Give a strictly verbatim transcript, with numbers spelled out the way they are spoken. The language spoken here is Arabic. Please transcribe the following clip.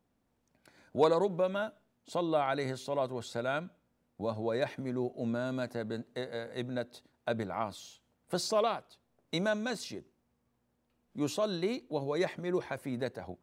ولربما صلى عليه الصلاة والسلام وهو يحمل أمامة بن ابنة أبي العاص في الصلاة، إمام مسجد يصلي وهو يحمل حفيدته